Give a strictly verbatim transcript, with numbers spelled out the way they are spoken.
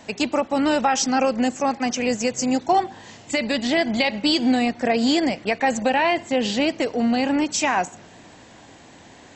який пропонує ваш Народний фронт на чолі з Яценюком, це бюджет для бідної країни, яка збирається жити у мирний час.